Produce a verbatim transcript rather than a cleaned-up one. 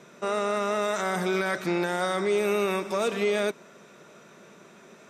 أهلكنا من قرية